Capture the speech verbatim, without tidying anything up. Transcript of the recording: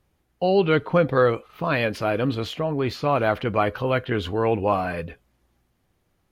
Older Quimper faience items are strongly sought after by collectors worldwide.